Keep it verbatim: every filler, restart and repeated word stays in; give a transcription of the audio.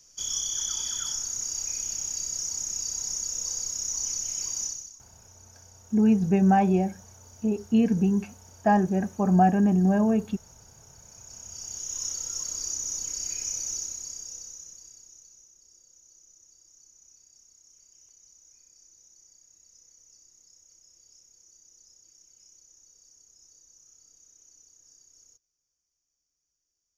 Louis B. Mayer e Irving Thalberg formaron el nuevo equipo.